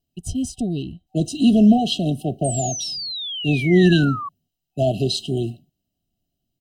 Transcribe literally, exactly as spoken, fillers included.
It's history. What's even more shameful, perhaps, is reading that history